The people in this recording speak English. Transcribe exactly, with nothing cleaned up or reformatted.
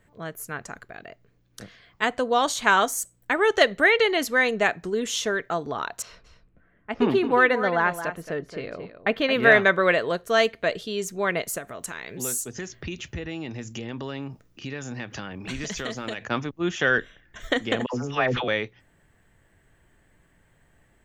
let's not talk about it. Yeah. At the Walsh house, I wrote that Brandon is wearing that blue shirt a lot. I think hmm. he wore it in the last, in the last episode, episode too. too. I can't even yeah. remember what it looked like, but he's worn it several times. Look, with his peach pitting and his gambling, he doesn't have time. He just throws on that comfy blue shirt, gambles his life away.